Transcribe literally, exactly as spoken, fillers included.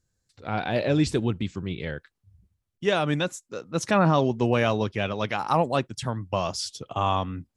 I, at least it would be for me, Eric. Yeah, I mean, that's that's kind of how the way I look at it. Like, I, I don't like the term bust. Um,